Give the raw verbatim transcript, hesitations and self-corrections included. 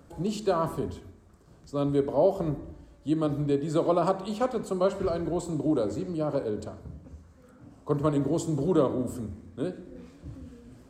nicht David, sondern wir brauchen jemanden, der diese Rolle hat. Ich hatte zum Beispiel einen großen Bruder, sieben Jahre älter. Konnte man den großen Bruder rufen. Ne?